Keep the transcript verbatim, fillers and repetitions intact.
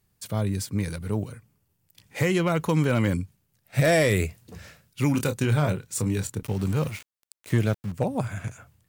Sveriges mediebyråer. Hej och välkommen Benjamin. Hej. Roligt att du är här som gäst i podden Vi hörs. Kul att vara här.